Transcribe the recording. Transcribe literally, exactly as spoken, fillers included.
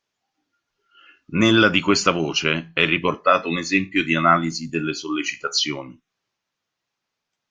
Nella di questa voce è riportato un esempio di analisi delle sollecitazioni.